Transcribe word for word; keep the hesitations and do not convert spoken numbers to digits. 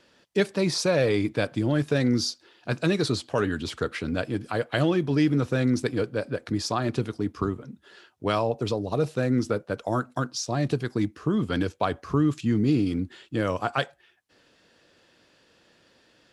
If they say that the only things, I, I think this was part of your description, that you know, I, I only believe in the things that, you know, that, that can be scientifically proven. Well, there's a lot of things that that aren't aren't scientifically proven. If by proof you mean, you know, I, I